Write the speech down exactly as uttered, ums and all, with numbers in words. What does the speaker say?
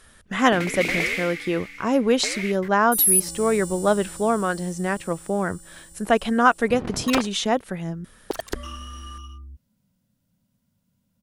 "Madam," said Prince Curlicue, "I wish to be allowed to restore your beloved Florimond to his natural form, since I cannot forget the tears you shed for him."